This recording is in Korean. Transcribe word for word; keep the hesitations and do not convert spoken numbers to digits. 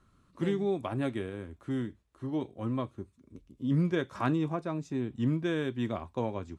그리고 네. 만약에 그 그거 얼마 그 임대 간이 화장실 임대비가 아까워가지고